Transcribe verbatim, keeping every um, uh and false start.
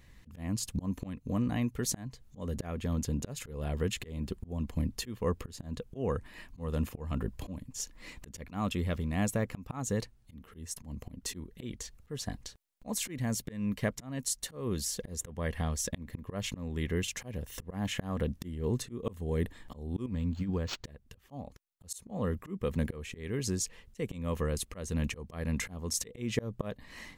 advanced one point one nine percent, while the Dow Jones Industrial Average gained one point two four percent, or more than four hundred points. The technology-heavy NASDAQ Composite increased one point two eight percent. Wall Street has been kept on its toes as the White House and congressional leaders try to thrash out a deal to avoid a looming U S debt default. A smaller group of negotiators is taking over as President Joe Biden travels to Asia, but